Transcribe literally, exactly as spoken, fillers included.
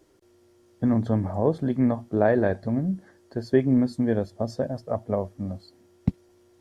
In unserem Haus liegen noch Bleileitungen, deswegen müssen wir das Wasser erst ablaufen lassen.